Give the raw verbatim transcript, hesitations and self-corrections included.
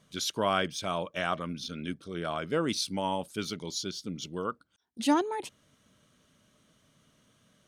describes how atoms and nuclei, very small physical systems, work. John Martini